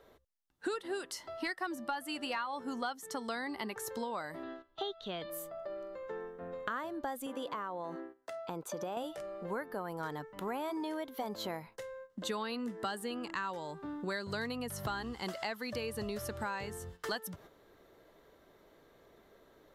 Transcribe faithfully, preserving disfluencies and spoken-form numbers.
Hoot hoot! Here comes Buzzy the owl who loves to learn and explore. Hey kids! I'm Buzzy the owl, and today we're going on a brand new adventure. Join Buzzing Owl, where learning is fun and every day's a new surprise. Let's